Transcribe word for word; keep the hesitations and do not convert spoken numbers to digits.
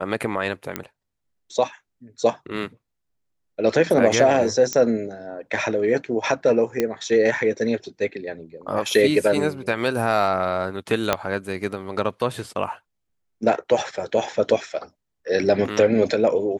اماكن معينه بتعملها. صح صح. امم القطايف انا بعشقها فجامد. اساسا، آه، كحلويات، وحتى لو هي محشيه اي حاجه تانية بتتاكل يعني، جم- اه محشيه في في ناس جبن. بتعملها نوتيلا وحاجات زي كده، ما جربتهاش الصراحه. لا تحفه تحفه تحفه. آه، لما امم بتعمل نوتيلا